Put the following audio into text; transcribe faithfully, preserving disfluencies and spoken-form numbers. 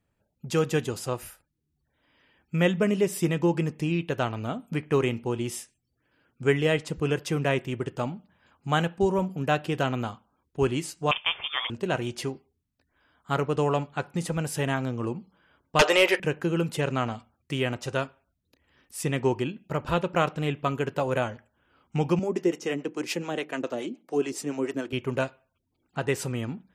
Jojo Joseph. മെൽബണിലെ സിനഗോഗിന് തീയിട്ടതാണെന്ന് Victorian police. വെള്ളിയാഴ്ച പുലർച്ചെയുണ്ടായ തീപിടുത്തം മനഃപൂർവ്വം ഉണ്ടാക്കിയതാണെന്ന് പോലീസ് വാർത്താസമ്മേളനത്തിൽ അറിയിച്ചു. അറുപതോളം അഗ്നിശമന സേനാംഗങ്ങളും പതിനേഴ് ട്രക്കുകളും ചേർന്നാണ് തീയണച്ചത്. സിനഗോഗിൽ പ്രഭാത പ്രാർത്ഥനയിൽ പങ്കെടുത്ത ഒരാൾ മുഖംമൂടി ധരിച്ച രണ്ട് പുരുഷന്മാരെ കണ്ടതായി പോലീസിന് മൊഴി നൽകിയിട്ടുണ്ട്. അതേസമയം